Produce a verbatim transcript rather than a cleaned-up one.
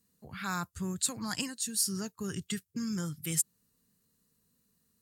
har på to hundrede og enogtyve sider gået i dybden med Vest.